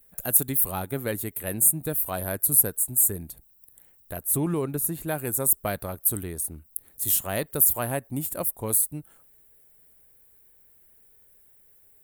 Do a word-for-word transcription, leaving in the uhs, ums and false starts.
also die Frage, welche Grenzen der Freiheit zu setzen sind. Dazu lohnt es sich, Larissas Beitrag zu lesen. Sie schreibt, dass Freiheit nicht auf Kosten